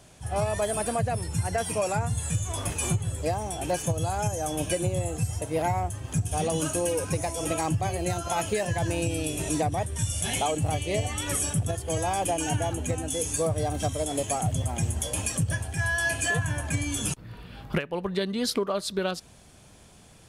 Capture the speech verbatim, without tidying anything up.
Uh, banyak macam-macam. Ada sekolah, ya, ada sekolah yang mungkin ini saya kira kalau untuk tingkat Kabupaten Kampar ini yang terakhir kami menjabat tahun terakhir, ada sekolah dan ada mungkin nanti gor yang disampaikan oleh Pak Durang. Repol berjanji seluruh aspirasi